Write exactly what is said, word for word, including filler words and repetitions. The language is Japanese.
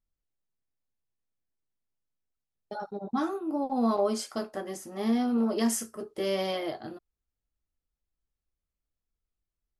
いや、もうマンゴーは美味しかったですね。もう安くて、あの、